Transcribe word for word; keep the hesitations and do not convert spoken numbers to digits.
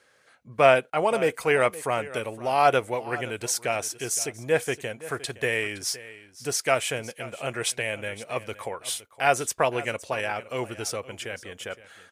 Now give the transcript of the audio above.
But I want to make clear up front that a lot of what we're going to discuss is significant for today's discussion and understanding of the course, as it's probably going to play out over this Open Championship.